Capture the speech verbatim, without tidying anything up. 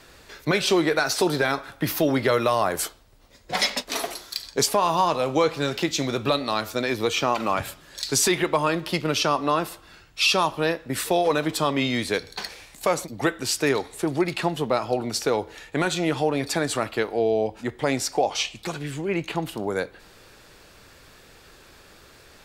Make sure you get that sorted out before we go live. It's far harder working in the kitchen with a blunt knife than it is with a sharp knife. The secret behind keeping a sharp knife, sharpen it before and every time you use it. First, grip the steel. Feel really comfortable about holding the steel. Imagine you're holding a tennis racket or you're playing squash. You've got to be really comfortable with it.